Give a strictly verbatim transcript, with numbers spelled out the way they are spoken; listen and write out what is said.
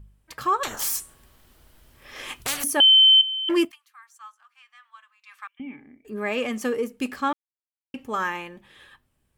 cause. And so we think to ourselves, okay, then what do we do from there? Right? And so it becomes a pipeline